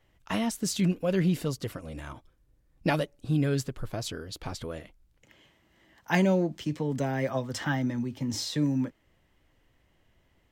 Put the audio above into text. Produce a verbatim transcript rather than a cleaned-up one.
I asked the student whether he feels differently now, now that he knows the professor has passed away. I know people die all the time and we consume